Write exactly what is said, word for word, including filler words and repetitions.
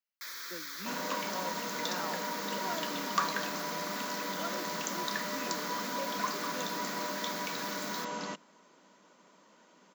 The year of now. What is this year?